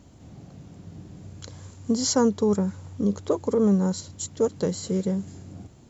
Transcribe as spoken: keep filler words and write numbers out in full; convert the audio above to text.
десантура никто кроме нас четвертая серия